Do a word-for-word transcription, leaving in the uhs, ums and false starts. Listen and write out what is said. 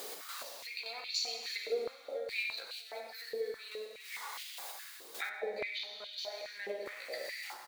game received favorable reviews according to the review application website Metacritic.